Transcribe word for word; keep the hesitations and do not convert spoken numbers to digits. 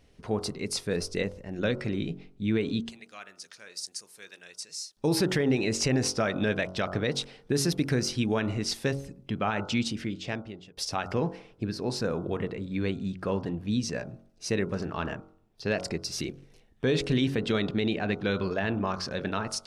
reported its first death, and locally, U A E kindergartens are closed until further notice. Also trending is tennis star Novak Djokovic. This is because he won his fifth Dubai Duty-Free Championships title. He was also awarded a U A E Golden Visa. He said it was an honor, so that's good to see. Burj Khalifa joined many other global landmarks overnight